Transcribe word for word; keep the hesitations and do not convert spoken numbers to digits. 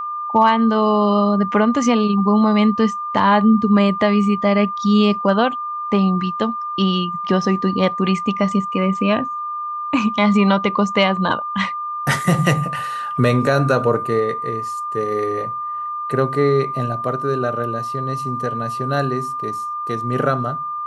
Cuando de pronto, si en algún momento está en tu meta visitar aquí Ecuador, te invito y yo soy tu guía turística si es que deseas. Así no te costeas nada. Me encanta porque este creo que en la parte de las relaciones internacionales, que es, que es mi rama,